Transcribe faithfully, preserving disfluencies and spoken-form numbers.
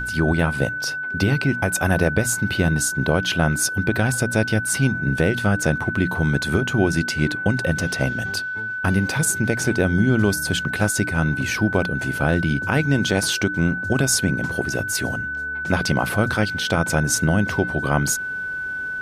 Joja Wendt. Der gilt als einer der besten Pianisten Deutschlands und begeistert seit Jahrzehnten weltweit sein Publikum mit Virtuosität und Entertainment. An den Tasten wechselt er mühelos zwischen Klassikern wie Schubert und Vivaldi, eigenen Jazzstücken oder Swing-Improvisationen. Nach dem erfolgreichen Start seines neuen Tourprogramms